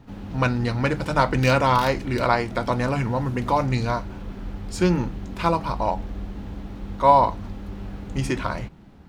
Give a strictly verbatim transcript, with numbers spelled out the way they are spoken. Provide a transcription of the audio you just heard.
มันยังไม่ได้พัฒนาเป็นเนื้อร้ายหรืออะไรแต่ตอนนี้เราเห็นว่ามันเป็นก้อนเนื้อซึ่งถ้าเราผ่าออกก็มีสิทธิ์หาย